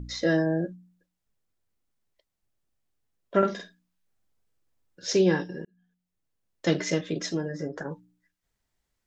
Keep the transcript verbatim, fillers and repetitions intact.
Se- Pronto, sim, ah, tem que ser fim de semana então.